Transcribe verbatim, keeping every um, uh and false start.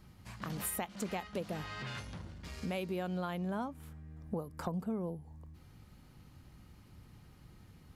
and set to get bigger. Maybe online love will conquer all.